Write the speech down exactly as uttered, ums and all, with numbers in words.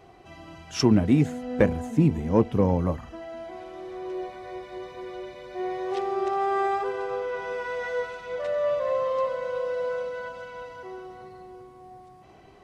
Su nariz percibe otro olor.